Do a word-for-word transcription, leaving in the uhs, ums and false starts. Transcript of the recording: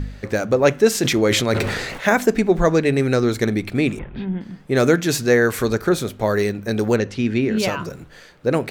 like that. But like this situation, like half the people probably didn't even know there was going to be comedians. Mm-hmm. You know, they're just there for the Christmas party and, and to win a T V or yeah. something. They don't